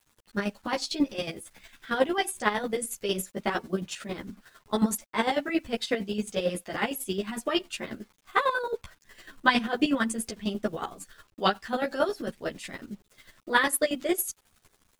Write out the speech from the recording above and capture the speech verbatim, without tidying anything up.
My question is, how do I style this space without wood trim? Almost every picture these days that I see has white trim. Help! My hubby wants us to paint the walls. What color goes with wood trim? Lastly, this